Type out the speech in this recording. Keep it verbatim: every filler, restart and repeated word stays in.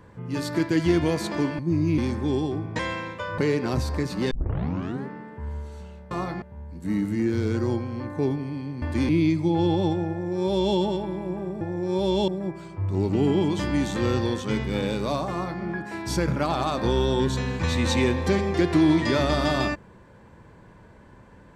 Y es que te llevas conmigo penas que siempre vivieron contigo. Todos mis dedos se quedan cerrados si sienten que tú ya